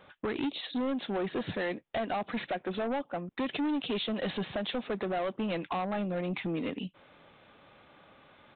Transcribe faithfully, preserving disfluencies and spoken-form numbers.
where each student's voice is heard and all perspectives are welcome. Good communication is essential for developing an online learning community.